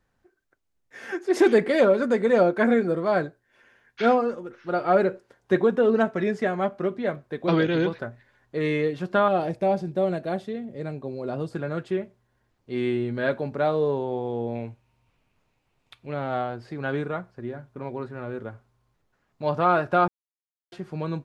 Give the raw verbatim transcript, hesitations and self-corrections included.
Sí, yo te creo, yo te creo, acá es re normal. No, no, pero, pero, a ver, te cuento de una experiencia más propia, te A cuento, ver, a te ver. posta. Eh, yo estaba, estaba sentado en la calle, eran como las doce de la noche, y me había comprado una, sí, una birra, sería, que no me acuerdo si era una birra. Bueno, estaba, estaba fumando un